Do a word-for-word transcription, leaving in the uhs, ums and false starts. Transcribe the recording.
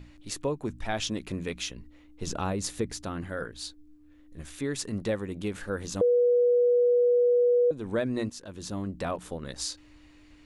He spoke with passionate conviction, his eyes fixed on hers, in a fierce endeavor to give her his own, the remnants of his own doubtfulness.